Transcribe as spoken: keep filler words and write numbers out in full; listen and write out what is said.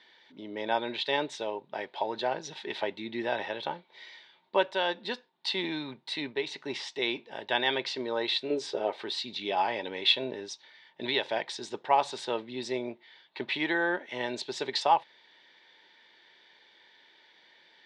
you may not understand, so I apologize if, if I do do that ahead of time. But uh, just to to basically state, uh, dynamic simulations uh, for C G I animation is and V F X is the process of using computer and specific software